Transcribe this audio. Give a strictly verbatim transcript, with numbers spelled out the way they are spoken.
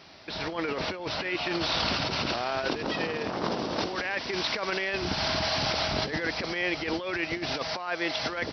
This is one of the fill stations. Uh, this is Fort Atkins coming in. They're going to come in and get loaded using a five inch direct